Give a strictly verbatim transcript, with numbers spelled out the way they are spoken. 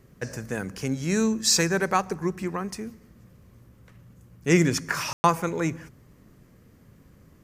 to them. Can you say that about the group you run to? You can just confidently